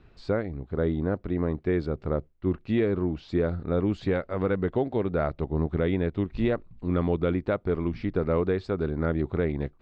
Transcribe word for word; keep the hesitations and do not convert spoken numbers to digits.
in Ucraina, prima intesa tra Turchia e Russia. La Russia avrebbe concordato con Ucraina e Turchia una modalità per l'uscita da Odessa delle navi ucraine